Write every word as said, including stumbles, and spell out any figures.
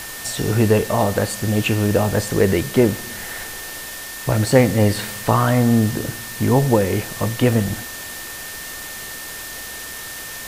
to who they are, that's the nature of who they are, that's the way they give. What I'm saying is, find your way of giving.